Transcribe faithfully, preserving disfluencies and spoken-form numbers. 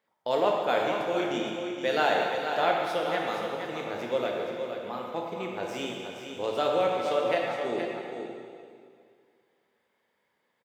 অলপ কাঢ়ি থৈ দি পেলাই তাৰ পিছতহে মাংসখিনি ভাজিব লাগে। মাংসখিনি ভাজি ভজা হোৱাৰ পিছতহে আকৌ